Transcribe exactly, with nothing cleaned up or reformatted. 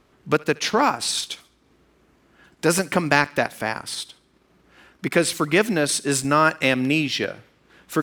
But the trust doesn't come back that fast, because forgiveness is not amnesia.